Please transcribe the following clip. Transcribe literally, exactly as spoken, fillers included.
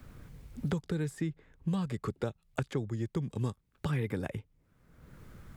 Doctor ꯑꯁꯤ ꯃꯥꯒꯤ ꯈꯨꯠꯇ ꯑꯆꯧꯕ ꯌꯦꯇꯨꯝ ꯑꯃ ꯄꯥꯏꯔꯒ ꯂꯥꯛꯏ꯫